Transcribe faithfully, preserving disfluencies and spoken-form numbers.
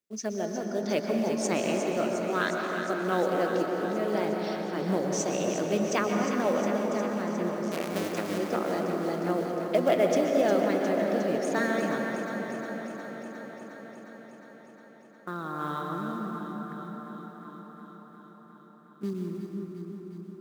U xâm lấn vào cơ thể không mổ xẻ thì gọi là ngoại, còn nội là, kiểu như là, phải mổ xẻ ở bên trong á, nội ở bên trong mà thì mổ xẻ bên trong mới gọi là là nội. Ê, vậy là trước giờ hoàn toàn là tôi hiểu sai hả? À. Ừm.